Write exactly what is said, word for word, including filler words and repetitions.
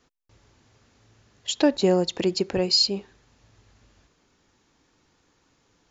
что делать при депрессии